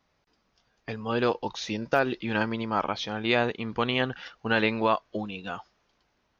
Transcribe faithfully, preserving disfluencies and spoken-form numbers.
El modelo occidental y una mínima racionalidad imponían una lengua única.